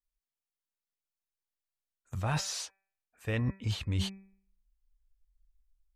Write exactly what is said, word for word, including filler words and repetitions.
Was, wenn ich mich